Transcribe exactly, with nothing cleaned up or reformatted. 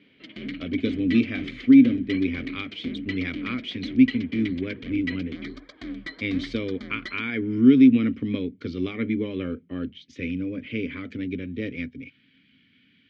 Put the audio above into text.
Uh, because when we have freedom, then we have options. When we have options, we can do what we want to do. And so I, I really want to promote, because a lot of you all are, are saying, you know what, hey, how can I get out of debt, Anthony?